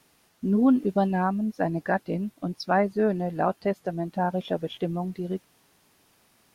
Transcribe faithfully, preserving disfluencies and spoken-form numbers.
Nun übernahmen seine Gattin und zwei Söhne laut testamentarischer Bestimmung die Regierung.